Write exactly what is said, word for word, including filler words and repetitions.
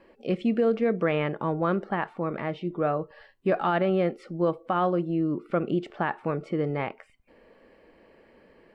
If you build your brand on one platform as you grow, your audience will follow you from each platform to the next.